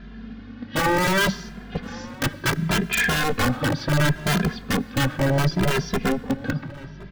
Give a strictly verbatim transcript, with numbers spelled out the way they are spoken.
Hamas expected that Trump and Hassan will export performance in the second quarter.